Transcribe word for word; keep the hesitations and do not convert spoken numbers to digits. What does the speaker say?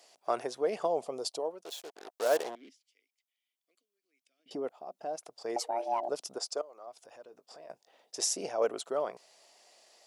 On his way home from the store with the sugar, bread, and yeast cake, Uncle Wiggily thought he would hop past the place where he lifted the stone off the head of the plant to see how it was growing.